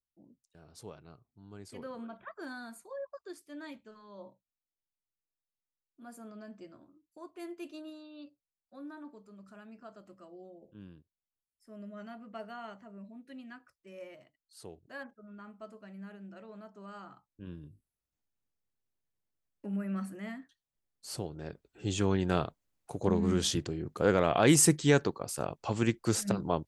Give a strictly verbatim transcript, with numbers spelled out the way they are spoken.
いや、そうやな。ほんまにそうや。けど、まあ多分、そういうことしてないと、まあその、なんていうの、後天的に女の子との絡み方とかを、うん。その学ぶ場が多分本当になくて、そだからそのナンパとかになるんだろうなとはう。うん。思いますね。そうね。非常にな、心苦しいというか。だから、相席屋とかさ、パブリックスタン、うん、まあ、